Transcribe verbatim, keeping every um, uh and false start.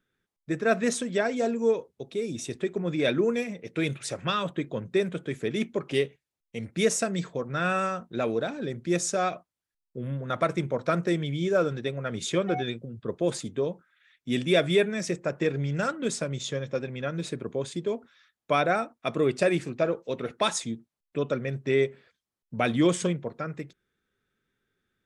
detrás de eso ya hay algo, ok, si estoy como día lunes, estoy entusiasmado, estoy contento, estoy feliz porque empieza mi jornada laboral, empieza un, una parte importante de mi vida donde tengo una misión, donde tengo un propósito, y el día viernes está terminando esa misión, está terminando ese propósito para aprovechar y disfrutar otro espacio totalmente valioso, importante